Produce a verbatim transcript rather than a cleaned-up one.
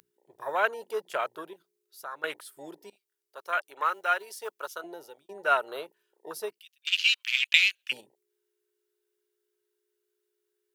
भवानी के चातुर्य, सामयिक स्फूर्ति तथा ईमानदारी से प्रसन्न जमींदार ने उसे कितनी ही भेंटें दी।